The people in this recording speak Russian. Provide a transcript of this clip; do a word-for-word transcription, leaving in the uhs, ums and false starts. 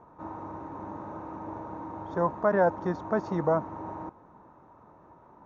Все в порядке, спасибо.